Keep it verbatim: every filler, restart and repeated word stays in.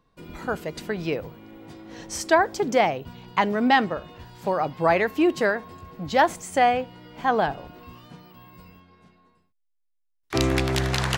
perfect for you. Start today, and remember, for a brighter future, just say hello.